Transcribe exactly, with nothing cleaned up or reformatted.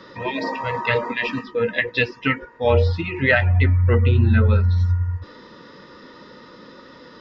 Most when calculations were adjusted for C-reactive protein levels.